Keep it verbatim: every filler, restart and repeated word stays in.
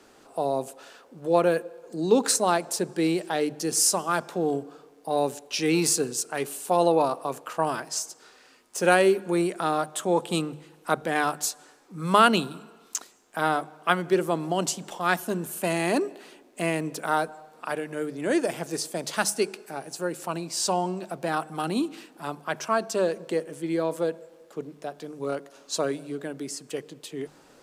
of what it looks like to be a disciple of Jesus, a follower of Christ. Today we are talking about money. Uh, I'm a bit of a Monty Python fan, and uh, I don't know whether you know, they have this fantastic, uh, it's a very funny song about money. Um, I tried to get a video of it, couldn't, that didn't work, so you're going to be subjected to